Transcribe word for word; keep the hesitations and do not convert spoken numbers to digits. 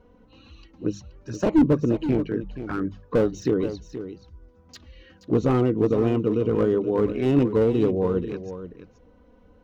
was the second book in the Cantor um, Gold series. Was honored with a Lambda Literary Award and a Goldie Award. It's